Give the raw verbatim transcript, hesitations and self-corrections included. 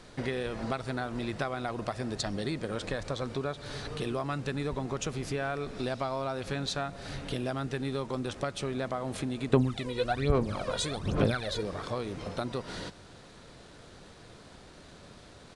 Que Bárcenas militaba en la agrupación de Chamberí, pero es que a estas alturas quien lo ha mantenido con coche oficial, le ha pagado la defensa, quien le ha mantenido con despacho y le ha pagado un finiquito multimillonario ha sido Cospedal, ha sido Rajoy, por tanto